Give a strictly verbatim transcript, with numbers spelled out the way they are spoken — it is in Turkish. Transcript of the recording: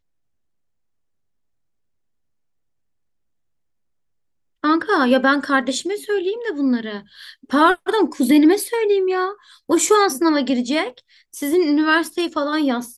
Kanka ya ben kardeşime söyleyeyim de bunları. Pardon kuzenime söyleyeyim ya. O şu an sınava girecek. Sizin üniversiteyi falan yazsın.